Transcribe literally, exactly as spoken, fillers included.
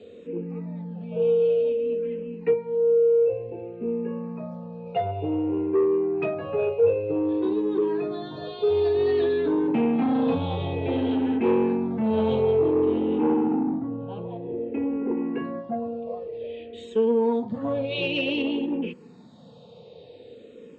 So bring